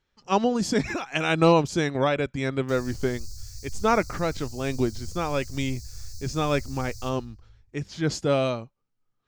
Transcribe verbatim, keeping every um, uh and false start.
I'm only saying, and I know I'm saying right at the end of everything, it's not a crutch of language. It's not like me. It's not like my um. It's just uh.